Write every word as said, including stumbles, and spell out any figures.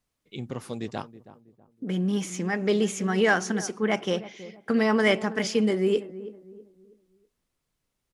in profondità. Benissimo, è bellissimo. Io sono sicura che, come abbiamo detto, a prescindere di